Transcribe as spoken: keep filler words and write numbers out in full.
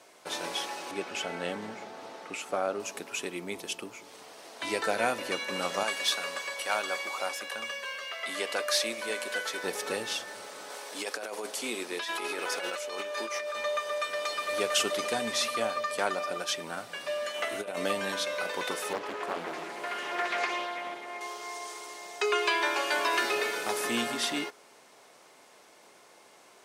σας για τους ανέμους, τους φάρους και τους ερημίτες τους, για καράβια που ναυάγησαν και άλλα που χάθηκαν, για ταξίδια και ταξιδευτές, για καραβοκύριδες και γεροθαλασσόλικους, για ξωτικά νησιά και άλλα θαλασσινά, γραμμένες από το φώτο κόμμα. Αφήγηση